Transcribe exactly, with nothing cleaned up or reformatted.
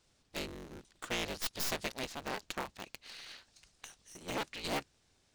been created specifically for that topic. You have to, you have